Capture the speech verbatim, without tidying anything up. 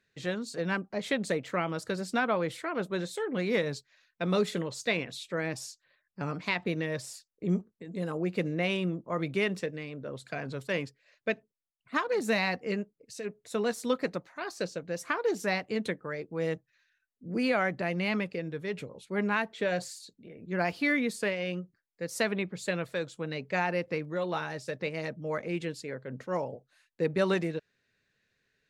and I'm, I shouldn't say traumas because it's not always traumas, but it certainly is emotional stance, stress, um, happiness. You know, we can name or begin to name those kinds of things. But how does that, in so so let's look at the process of this. How does that integrate with, we are dynamic individuals. We're not just, you know, I hear you saying that seventy percent of folks, when they got it, they realized that they had more agency or control, the ability to